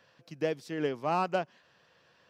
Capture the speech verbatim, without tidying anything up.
que deve ser levada.